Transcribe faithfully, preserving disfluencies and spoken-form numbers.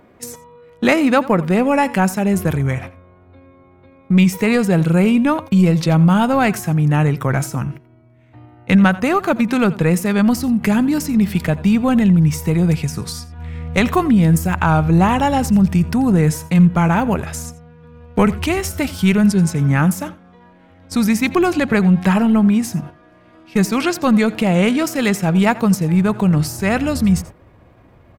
Leído por Débora Cázares de Rivera. Misterios del reino y el llamado a examinar el corazón. En Mateo capítulo trece vemos un cambio significativo en el ministerio de Jesús. Él comienza a hablar a las multitudes en parábolas. ¿Por qué este giro en su enseñanza? Sus discípulos le preguntaron lo mismo. Jesús respondió que a ellos se les había concedido conocer los misterios